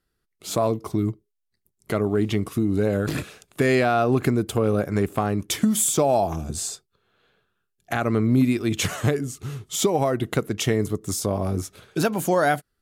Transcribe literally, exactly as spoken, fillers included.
Solid clue. Got a raging clue there. They uh, look in the toilet and they find two saws. Adam immediately tries so hard to cut the chains with the saws. Is that before or after